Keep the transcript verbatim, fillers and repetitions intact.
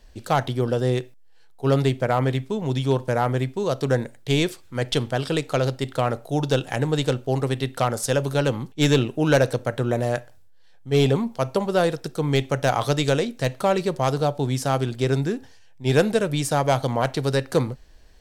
காட்டியுள்ளது. குழந்தை பராமரிப்பு, முதியோர் பராமரிப்பு, அத்துடன் டேவ் மற்றும் பல்கலைக்கழகத்திற்கான கூடுதல் அனுமதிகள் போன்றவற்றிற்கான செலவுகளும் இதில் உள்ளடக்கப்பட்டுள்ளன. மேலும் பத்தொன்பதாயிரத்துக்கும் மேற்பட்ட அகதிகளை தற்காலிக பாதுகாப்பு வீசாவில் இருந்து நிரந்தர வீசாவாக மாற்றுவதற்கும்